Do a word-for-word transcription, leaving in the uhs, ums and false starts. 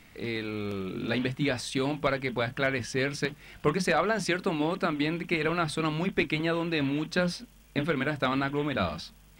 el, la investigación para que pueda esclarecerse, porque se habla en cierto modo también de que era una zona muy pequeña donde muchas enfermeras estaban aglomeradas.